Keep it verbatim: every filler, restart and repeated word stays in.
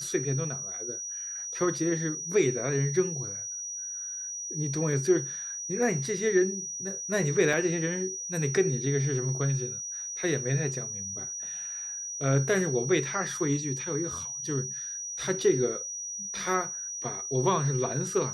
碎片都哪来的？他说这些是未来的人扔回来的。你懂我意思？就是你，那你这些人，那那你未来这些人，那你跟你这个是什么关系呢？他也没太讲明白。呃，但是我为他说一句，他有一个好，就是他这个他把我忘了是蓝色